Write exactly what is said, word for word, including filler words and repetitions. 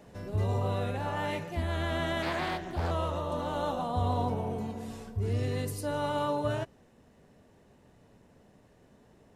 Lord, I cannot go home this away.